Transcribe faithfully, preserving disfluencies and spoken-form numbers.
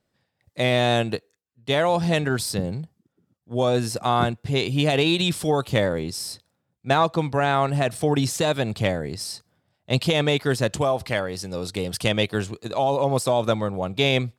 And Darrell Henderson was on, he had eighty-four carries. Malcolm Brown had forty-seven carries. And Cam Akers had twelve carries in those games. Cam Akers, all, almost all of them were in one game.